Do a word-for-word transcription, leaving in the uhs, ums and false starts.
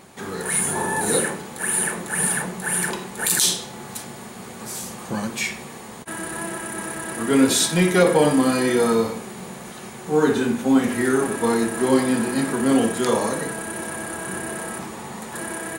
direction a bit. Crunch. We're going to sneak up on my uh, origin point here by going into incremental jog.